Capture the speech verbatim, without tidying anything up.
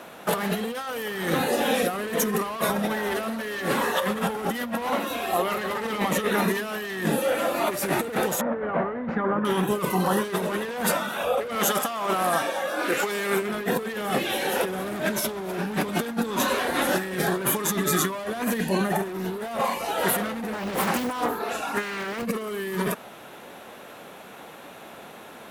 tranquilidad de, de haber hecho un trabajo muy grande en muy poco tiempo, haber recorrido la mayor cantidad de, de sectores posibles de la provincia, hablando con todos los compañeros y compañeras. Y bueno, ya está, ahora, después de una victoria que la verdad nos puso muy contentos eh, por el esfuerzo que se llevó adelante y por una credibilidad que finalmente nos legitima eh, dentro de